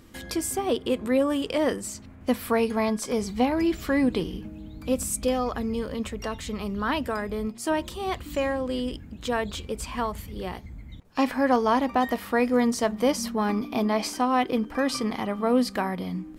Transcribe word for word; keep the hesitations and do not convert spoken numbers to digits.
To say, it really is. The fragrance is very fruity. It's still a new introduction in my garden, so I can't fairly judge its health yet. I've heard a lot about the fragrance of this one, and I saw it in person at a rose garden.